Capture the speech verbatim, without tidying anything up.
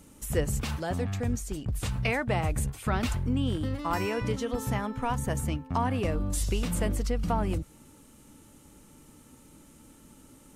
assist, leather trim seats, airbags, front knee, audio digital sound processing, audio, speed sensitive volume.